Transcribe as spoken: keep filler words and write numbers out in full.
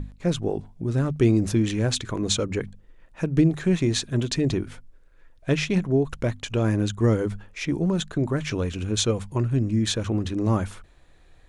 Caswell, without being enthusiastic on the subject, had been courteous and attentive. As she had walked back to Diana's Grove, she almost congratulated herself on her new settlement in life.